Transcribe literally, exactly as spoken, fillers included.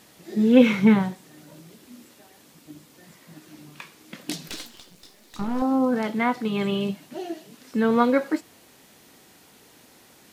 Yeah. Oh, that nap nanny. It's no longer for